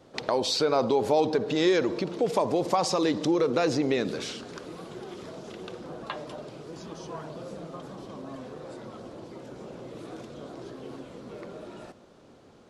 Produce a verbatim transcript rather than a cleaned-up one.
Ao senador Walter Pinheiro, que, por favor, faça a leitura das emendas.